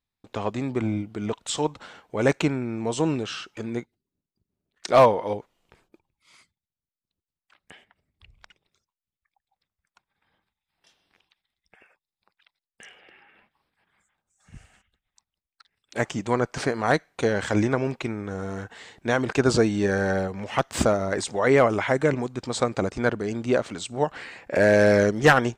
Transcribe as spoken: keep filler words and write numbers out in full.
مضطهدين بال... بالاقتصاد، ولكن ما اظنش ان اه اه اكيد، وانا اتفق معاك. آه، خلينا ممكن آه، نعمل كده زي آه، محادثة اسبوعية ولا حاجة لمدة مثلا ثلاثين اربعين دقيقة في الاسبوع. آه، يعني